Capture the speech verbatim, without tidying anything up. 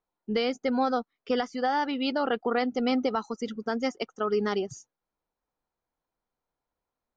De este modo, que la ciudad ha vivido recurrentemente bajo circunstancias extraordinarias.